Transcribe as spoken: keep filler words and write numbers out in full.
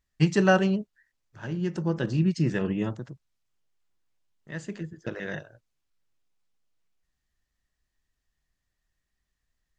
यही चिल्ला रही हैं। भाई ये तो बहुत अजीब ही चीज है, और यहाँ पे तो ऐसे कैसे चलेगा यार।